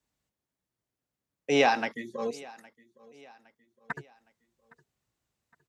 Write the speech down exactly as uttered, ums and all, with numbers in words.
Iya, anak impulsif.